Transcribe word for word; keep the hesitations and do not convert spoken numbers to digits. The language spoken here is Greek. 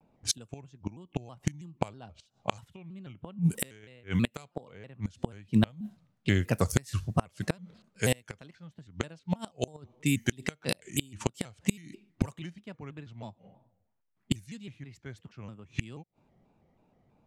στυλοφόρο συγκρού, το Athenian Palace. Αυτό είναι λοιπόν ε, μετά από έρευνες που έγιναν και καταθέσεις που πάρθηκαν, ε, καταλήξαν στο συμπέρασμα ότι τελικά η φωτιά αυτή προκλήθηκε από εμπειρισμό. Οι δύο διαχειριστές του ξενοδοχείου